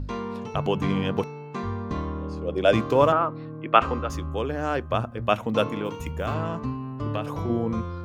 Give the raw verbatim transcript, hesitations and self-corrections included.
από την εποχή. Δηλαδή τώρα υπάρχουν τα συμβόλαια, υπά, υπάρχουν τα τηλεοπτικά, υπάρχουν